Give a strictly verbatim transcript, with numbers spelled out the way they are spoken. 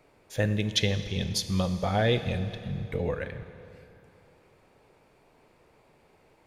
Defending champions Mumbai and Indore.